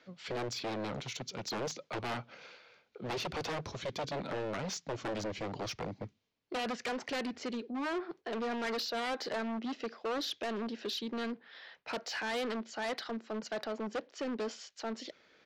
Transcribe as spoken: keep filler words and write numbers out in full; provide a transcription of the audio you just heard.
finanziell mehr unterstützt als sonst, aber welche Partei profitiert denn am meisten von diesen vielen Großspenden? Ja, das ist ganz klar die C D U. Wir haben mal geschaut, wie viel Großspenden die verschiedenen Parteien im Zeitraum von zweitausendsiebzehn bis zwanzig